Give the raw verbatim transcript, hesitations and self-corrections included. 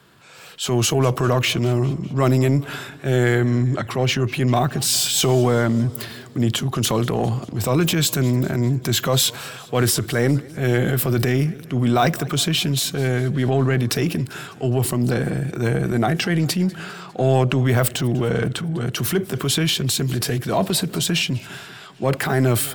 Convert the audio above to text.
So solar production uh, running in um, across European markets. So um, we need to consult our methodologist and, and discuss what is the plan uh, for the day. Do we like the positions uh, we've already taken over from the, the, the night trading team? Or do we have to, uh, to, uh, to flip the position, simply take the opposite position? What kind of